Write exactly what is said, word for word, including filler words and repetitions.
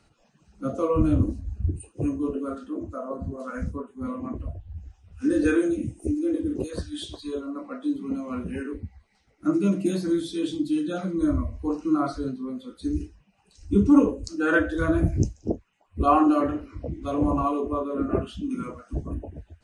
గతంలో నేను సుప్రీంకోర్టుకు వెళ్ళటం, తర్వాత వారు హైకోర్టుకు వెళ్ళమంటాం అన్నీ జరిగినాయి. ఎందుకంటే ఇక్కడ కేసు రిజిస్టర్ చేయాలన్నా పట్టించుకునే వాళ్ళు లేడు. అందుకని కేసు రిజిస్ట్రేషన్ చేయడానికి నేను కోర్టును ఆశ్రయించవలసి వచ్చింది. ఇప్పుడు డైరెక్ట్గానే లా అండ్ ఆర్డర్ ధర్మం నాలుగు పాదాలు నడుస్తుంది కాబట్టి